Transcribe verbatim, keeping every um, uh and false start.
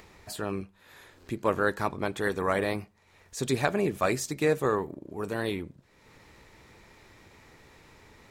People are very complimentary of the writing. So do you have any advice to give, or were there any